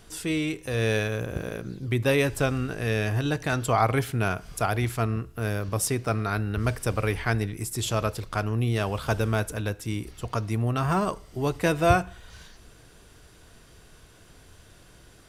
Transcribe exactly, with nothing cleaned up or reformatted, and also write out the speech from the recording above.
في بداية هل لك أن تعرفنا تعريفا بسيطا عن مكتب الريحاني للاستشارات القانونية والخدمات التي تقدمونها، وكذا